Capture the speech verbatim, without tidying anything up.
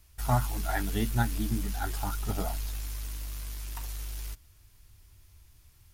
Antrag und ein Redner gegen den Antrag gehört.